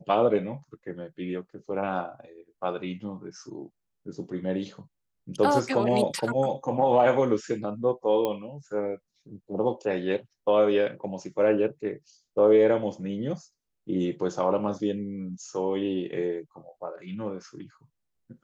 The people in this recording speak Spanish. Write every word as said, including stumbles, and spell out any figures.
padre, ¿no? Porque me pidió que fuera eh, padrino de su, de su primer hijo. Oh, Entonces, qué ¿cómo, bonito. cómo, cómo va evolucionando todo, ¿no? O sea, recuerdo que ayer, todavía, como si fuera ayer, que todavía éramos niños y pues ahora más bien soy eh, como padrino de su hijo.